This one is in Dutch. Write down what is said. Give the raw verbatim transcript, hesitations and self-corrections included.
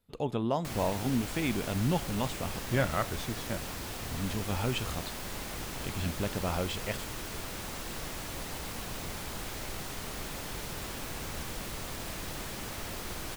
Dat ook de landbouw rond de Veluwe er nog meer last van had. Ja, precies. Ja. We hebben niet zoveel huizen gehad. Kijk, er zijn plekken waar huizen echt...